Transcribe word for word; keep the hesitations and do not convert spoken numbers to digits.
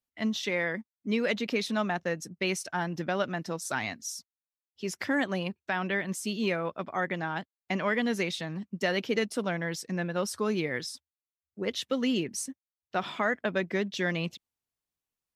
and share new educational methods based on developmental science. He's currently founder and C E O of Argonaut, an organization dedicated to learners in the middle school years, which believes the heart of a good journey